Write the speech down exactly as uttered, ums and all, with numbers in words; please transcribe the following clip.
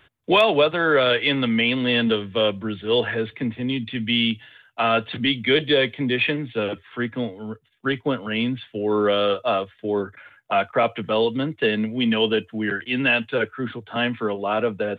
Well, weather uh, in the mainland of uh, Brazil has continued to be uh, to be good uh, conditions, uh, frequent frequent rains for uh, uh, for uh, crop development, and we know that we're in that uh, crucial time for a lot of that